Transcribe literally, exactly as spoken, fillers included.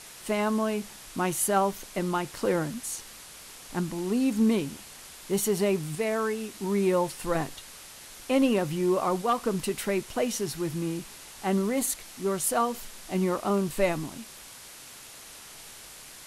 family, myself, and my clearance. And believe me, this is a very real threat. Any of you are welcome to trade places with me and risk yourself and your own family.